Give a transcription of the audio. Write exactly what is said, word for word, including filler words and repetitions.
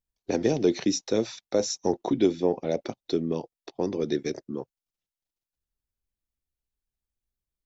La mère de Christophe passe en coup de vent à l'appartement prendre des vêtements.